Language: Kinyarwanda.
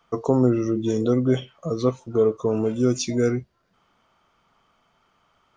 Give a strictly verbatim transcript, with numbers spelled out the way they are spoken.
Yakomeje urugendo rwe aza kugaruka mu Mujyi wa Kigali.